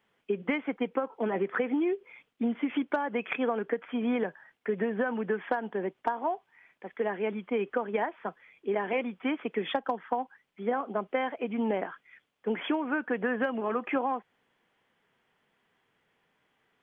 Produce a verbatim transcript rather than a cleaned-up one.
Et dès cette époque, on avait prévenu, il ne suffit pas d'écrire dans le Code civil que deux hommes ou deux femmes peuvent être parents, parce que la réalité est coriace, et la réalité, c'est que chaque enfant vient d'un père et d'une mère. Donc si on veut que deux hommes, ou en l'occurrence